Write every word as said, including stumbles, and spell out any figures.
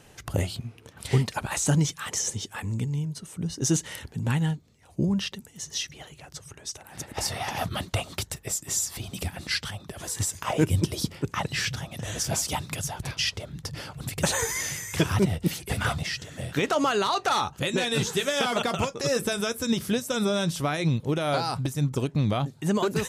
sprechen. Und aber ist doch nicht, ist es nicht angenehm zu flüstern? Ist es mit meiner hohen Stimme ist es schwieriger zu flüstern als mit Also ja, man denkt, es ist weniger anstrengend, aber es ist eigentlich anstrengender. Das, was Jan gesagt hat, stimmt. Und wie gesagt, gerade wenn deine Stimme... Red doch mal lauter! Wenn deine Stimme kaputt ist, dann sollst du nicht flüstern, sondern schweigen. Oder ja. ein bisschen drücken, wa? Sag mal, und,